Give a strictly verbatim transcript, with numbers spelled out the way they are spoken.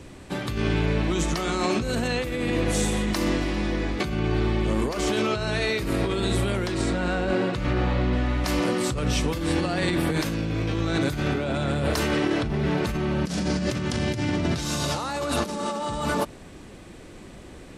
was drowned the hate. The Russian life was very sad, and such was life in Leningrad. I was born